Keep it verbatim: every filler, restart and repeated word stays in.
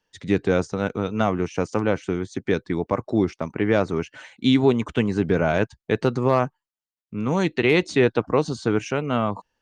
где ты останавливаешься, оставляешь свой велосипед, ты его паркуешь, там привязываешь, и его никто не забирает. Это два. Ну и третье- это просто совершенно